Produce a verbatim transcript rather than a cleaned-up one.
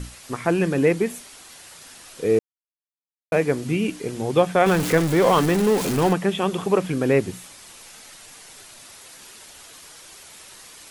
محل ملابس بقى جنبيه. الموضوع فعلا كان بيقع منه ان هو ما كانش عنده خبرة في الملابس.